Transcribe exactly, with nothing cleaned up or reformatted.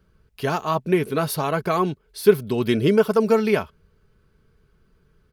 کیا آپ نے اتنا سارا کام صرف دو دن ہی میں ختم کر لیا؟